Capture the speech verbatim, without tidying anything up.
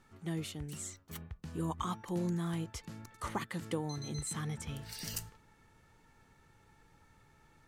notions. You're up all night, crack of dawn insanity.